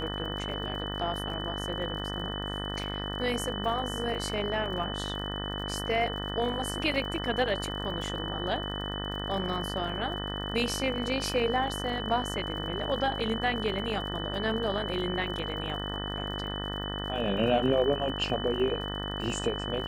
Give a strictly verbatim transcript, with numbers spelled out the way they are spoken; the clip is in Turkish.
sürdüğüm şeylerdir. Daha sonra bahsederim sana. Neyse bazı şeyler var. İşte olması gerektiği kadar açık konuşulmalı. Ondan sonra değiştirebileceği şeylerse bahsedilmeli. O da elinden geleni yapmalı. Önemli olan elinden geleni yapmak bence. Aynen, önemli olan o çabayı hissetmek